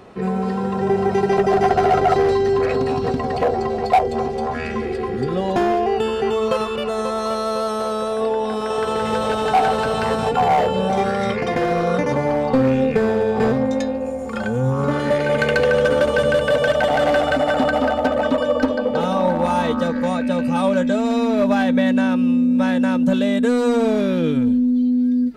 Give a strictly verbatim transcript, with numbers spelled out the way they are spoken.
เจ้าเขาเด้อไหว้แม่น้ำแม่น้ำทะเลเด้อ